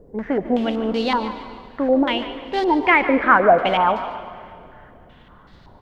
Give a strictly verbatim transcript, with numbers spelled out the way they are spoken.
หนังสือภูมิวันนี้หรือยังรู้ไหมเรื่องน้องกายเป็นข่าวใหญ่ไปแล้ว